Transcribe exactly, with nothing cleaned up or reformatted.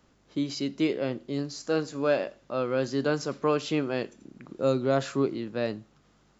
He cited an instance where a resident approached him at a grassroots event